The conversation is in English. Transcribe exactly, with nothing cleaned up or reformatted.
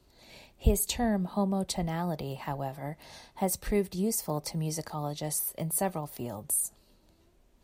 His term homotonality, however, has proved useful to musicologists in several fields.